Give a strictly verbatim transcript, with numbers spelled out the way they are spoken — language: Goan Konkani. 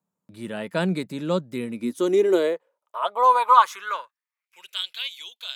गिरायकान घेतिल्लो देणगेचो निर्णय आगळोवेगळो आशिल्लो, पूण तांकां येवकार.